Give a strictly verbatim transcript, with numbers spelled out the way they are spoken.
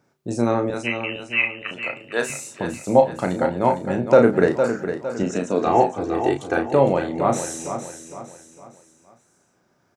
リスナーの皆さん、カニカニです。本日もカニカニのメンタルブレイク、人生相談を始めていきたいと思います。